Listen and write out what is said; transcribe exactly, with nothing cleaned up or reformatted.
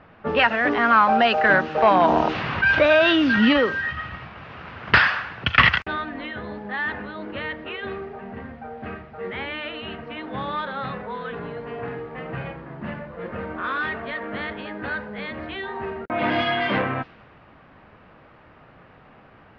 Get her, and I'll make her fall. Say you. Some news that will get you. Native water for you. I just bet it's a sent you.